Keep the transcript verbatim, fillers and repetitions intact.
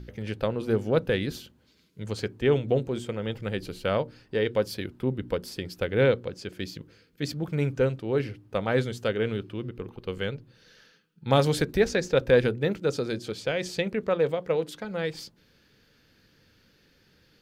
marketing digital nos levou até isso, em você ter um bom posicionamento na rede social, e aí pode ser YouTube, pode ser Instagram, pode ser Facebook. Facebook nem tanto hoje, está mais no Instagram e no YouTube, pelo que eu estou vendo. Mas você ter essa estratégia dentro dessas redes sociais sempre para levar para outros canais.